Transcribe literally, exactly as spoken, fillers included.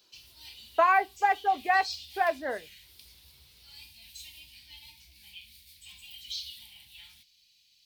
Five special guest treasures.